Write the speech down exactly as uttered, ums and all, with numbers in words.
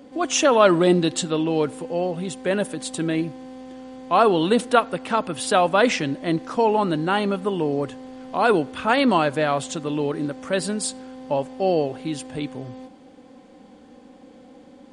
What shall I render to the Lord for all his benefits to me? I will lift up the cup of salvation and call on the name of the Lord. I will pay my vows to the Lord in the presence of all his people.